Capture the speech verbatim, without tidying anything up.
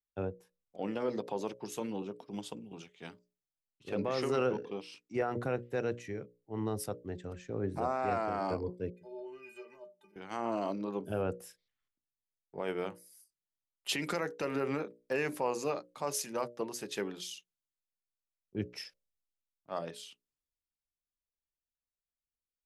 Evet. on levelde pazar kursan ne olacak, kurmasan ne olacak ya? Ya Kendi düşüyor mu ki o bazıları kadar? yan karakter açıyor. Ondan satmaya çalışıyor. O yüzden yan karakter Ha, bottayken. o onun üzerine attırıyor. Ha, anladım. Evet. Vay be. Çin karakterlerini en fazla kaç silah dalı seçebilir? Üç. Hayır.